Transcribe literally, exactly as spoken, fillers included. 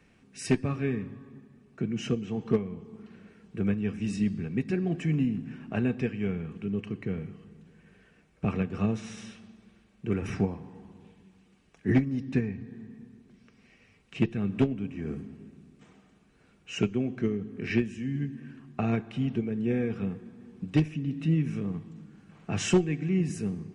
Séparés que nous sommes encore de manière visible, mais tellement unis à l'intérieur de notre cœur, par la grâce de la foi. L'unité qui est un don de Dieu, ce don que Jésus a acquis de manière définitive à son Église